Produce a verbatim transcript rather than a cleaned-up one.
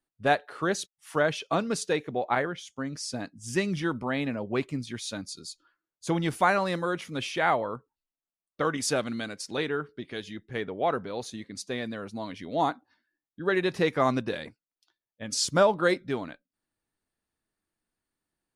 That crisp, fresh, unmistakable Irish Spring scent zings your brain and awakens your senses. So when you finally emerge from the shower, thirty-seven minutes later, because you pay the water bill so you can stay in there as long as you want, you're ready to take on the day and smell great doing it.